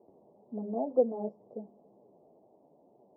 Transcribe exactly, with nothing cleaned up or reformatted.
много насти